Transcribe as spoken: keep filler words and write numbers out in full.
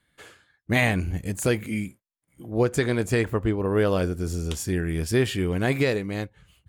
man, it's like, what's it going to take for people to realize that this is a serious issue? And I get it, man.